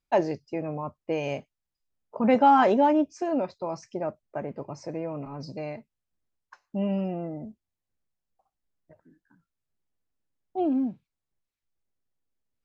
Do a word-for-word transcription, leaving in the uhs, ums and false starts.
味っていうのもあって、これが意外ににの人は好きだったりとかするような味で、うん、うんうん。